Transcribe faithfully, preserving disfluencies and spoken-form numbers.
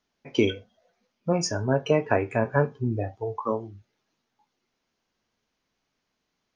แพ็กเกจไม่สามารถแก้ไขการอ้างอิงแบบวงกลม